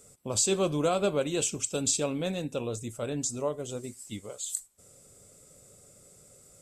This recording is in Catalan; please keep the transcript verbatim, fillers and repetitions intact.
La seva durada varia substancialment entre les diferents drogues addictives.